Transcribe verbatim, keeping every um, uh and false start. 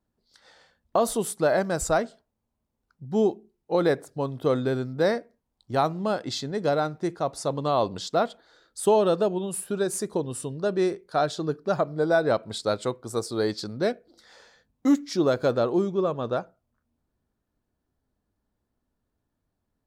Asus'la M S I bu O L E D monitörlerinde yanma işini garanti kapsamına almışlar. Sonra da bunun süresi konusunda bir karşılıklı hamleler yapmışlar çok kısa süre içinde. üç yıla kadar uygulamada